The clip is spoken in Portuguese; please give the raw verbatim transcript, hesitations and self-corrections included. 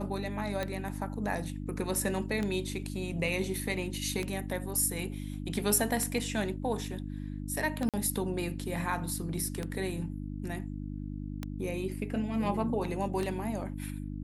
bolha maior e é na faculdade, porque você não permite que ideias diferentes cheguem até você e que você até se questione, poxa, será que eu não estou meio que errado sobre isso que eu creio, né? E aí fica numa nova bolha, uma bolha maior.